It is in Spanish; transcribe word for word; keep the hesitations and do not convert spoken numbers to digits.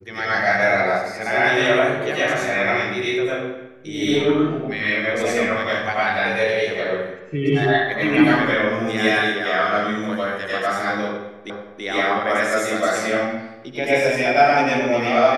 última carrera, la sesión anterior, ya me salieron mentiritas y me, me pusieron pues, bastante de que Sí, es un campeón mundial y que ahora mismo pues, esté pasando, digamos, por esa situación y que se sienta también motivado